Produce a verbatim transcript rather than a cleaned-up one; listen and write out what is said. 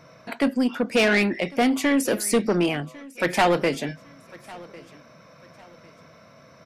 actively preparing Adventures of Superman for television.